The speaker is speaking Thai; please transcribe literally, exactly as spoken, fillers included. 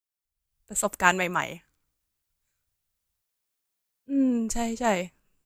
ประสบการณ์ใหม่ๆอืมใช่ใช่